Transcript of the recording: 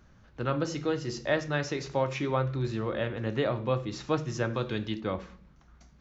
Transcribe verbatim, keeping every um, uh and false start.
The number sequence is S nine six four three one two zero M and the date of birth is first December twenty twelve